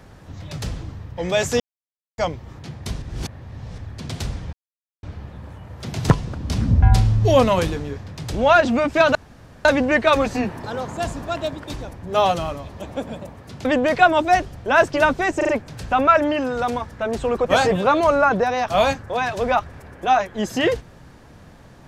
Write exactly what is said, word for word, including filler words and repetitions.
On va essayer comme. Oh non, il est mieux. Moi, je veux faire David Beckham aussi. Alors ça, c'est pas David Beckham. Non, non, non. David Beckham, en fait, là, ce qu'il a fait, c'est que t'as mal mis la main. T'as mis sur le côté. Ouais. C'est vraiment là, derrière. Ah ouais? Ouais, regarde. Là, ici.